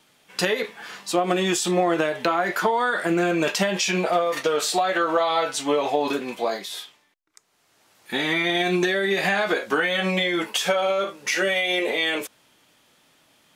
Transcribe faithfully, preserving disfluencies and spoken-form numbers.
tape. So I'm going to use some more of that die core, and then the tension of the slider rods will hold it in place. And there you have it, brand new tub, drain, and